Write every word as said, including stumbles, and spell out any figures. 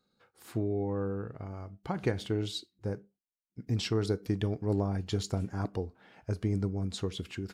for uh, podcasters that ensures that they don't rely just on Apple as being the one source of truth.